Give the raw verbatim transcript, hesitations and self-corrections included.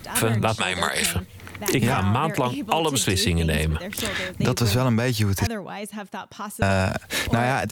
Laat mij maar even. Ik ga een maand lang alle beslissingen nemen. Dat is wel een beetje hoe het is. Uh, nou ja, het